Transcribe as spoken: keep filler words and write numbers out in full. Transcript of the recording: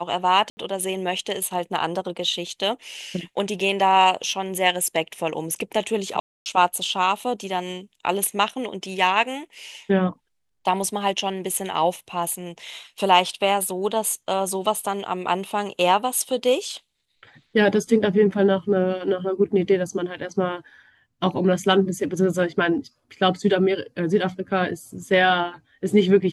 auch erwartet oder sehen möchte, ist halt eine andere Geschichte. Und die gehen da schon sehr respektvoll um. Es gibt natürlich auch schwarze Schafe, die dann alles machen und die jagen. Ja, Da muss man halt schon ein bisschen aufpassen. Vielleicht wäre so, dass äh, sowas dann am Anfang eher was für dich. ja, das klingt auf jeden Fall nach einer, nach einer guten Idee, dass man halt erstmal auch um das Land ein bisschen, beziehungsweise ich meine, ich glaube, Südamer äh, Südafrika ist sehr, ist nicht wirklich